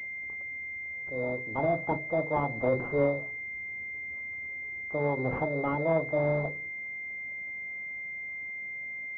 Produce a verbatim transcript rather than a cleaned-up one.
बड़े तबके को आप देखिए तो मुसलमानों के